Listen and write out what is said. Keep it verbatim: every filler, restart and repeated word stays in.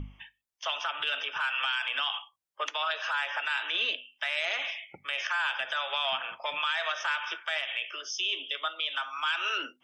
สองสามเดือนที่ผ่านมานี่เนาะเพิ่นบ่ให้ขายขนาดนี้แต่แม่ค้าก็เจ้าว่าความหมายว่าสามสิบแปดนี่คือซีนแต่มันมีน้ำมัน